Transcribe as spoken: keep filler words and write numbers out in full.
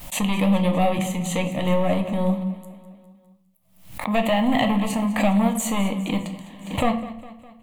så ligger hun jo bare i sin seng og laver ikke noget. Hvordan er du ligesom kommet til et punkt,